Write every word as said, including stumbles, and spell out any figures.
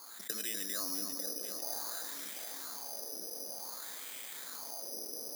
تمرين اليوم